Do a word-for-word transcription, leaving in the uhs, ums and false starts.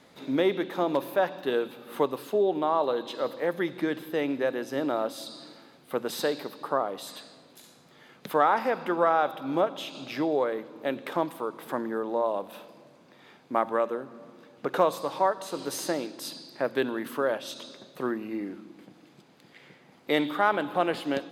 may become effective for the full knowledge of every good thing that is in us for the sake of Christ. For I have derived much joy and comfort from your love, my brother, because the hearts of the saints have been refreshed through you. In Crime and Punishment,